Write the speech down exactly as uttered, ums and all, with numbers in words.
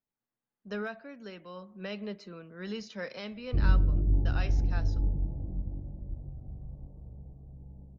The record label Magnatune released her ambient album, "The Ice Castle".